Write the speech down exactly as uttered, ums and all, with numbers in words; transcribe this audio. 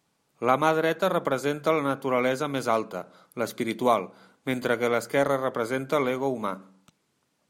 La mà dreta representa la naturalesa més alta, l'espiritual, mentre que l'esquerra representa l'ego humà.